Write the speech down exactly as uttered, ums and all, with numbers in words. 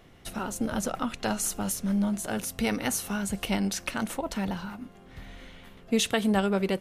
Phasen, also auch das, was man sonst als P M S-Phase kennt, kann Vorteile haben. Wir sprechen darüber, wie der